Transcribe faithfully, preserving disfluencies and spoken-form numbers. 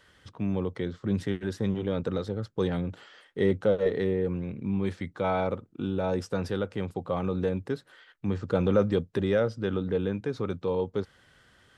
como lo que es fruncir el ceño y levantar las cejas, podían eh, ca- eh, modificar la distancia a la que enfocaban los lentes, modificando las dioptrías de los de lentes, sobre todo pues